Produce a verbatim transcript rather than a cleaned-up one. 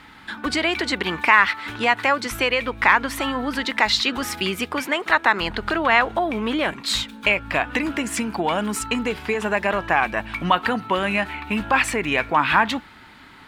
O direito de brincar e até o de ser educado sem o uso de castigos físicos nem tratamento cruel ou humilhante. ECA, trinta e cinco anos em defesa da garotada. Uma campanha em parceria com a Rádio